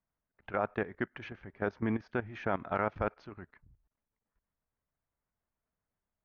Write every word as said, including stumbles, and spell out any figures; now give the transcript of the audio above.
Trat der ägyptische Verkehrsminister Hisham Arafat zurück.